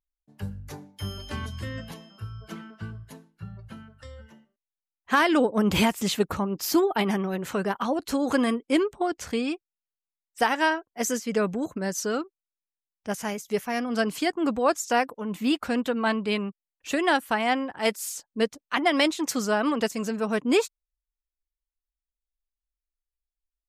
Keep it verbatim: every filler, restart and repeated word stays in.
Hallo und herzlich willkommen zu einer neuen Folge Autorinnen im Porträt. Sarah, es ist wieder Buchmesse. Das heißt, wir feiern unseren vierten Geburtstag und wie könnte man den schöner feiern als mit anderen Menschen zusammen? Und deswegen sind wir heute nicht